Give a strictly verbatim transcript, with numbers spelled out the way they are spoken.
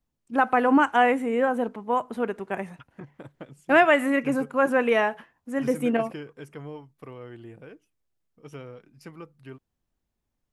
La paloma ha decidido hacer popó sobre tu cabeza. No Sí, me puedes decir que eso es eso, casualidad, es el yo siempre, es destino. que, es como probabilidades. O sea, siempre lo- yo